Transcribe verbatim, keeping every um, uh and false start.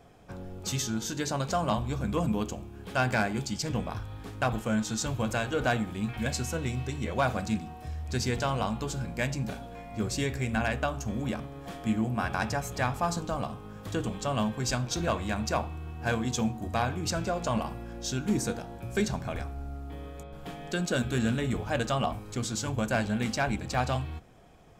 其实世界上的蟑螂有很多很多种，大概有几千种吧。大部分是生活在热带雨林、原始森林等野外环境里。这些蟑螂都是很干净的，有些可以拿来当宠物养，比如马达加斯加发声蟑螂，这种蟑螂会像知了一样叫。还有一种古巴绿香蕉蟑螂，是绿色的，非常漂亮。真正对人类有害的蟑螂，就是生活在人类家里的家蟑。